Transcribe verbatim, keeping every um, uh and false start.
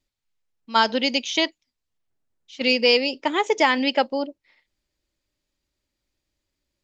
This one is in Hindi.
माधुरी दीक्षित। श्रीदेवी कहाँ से जानवी कपूर।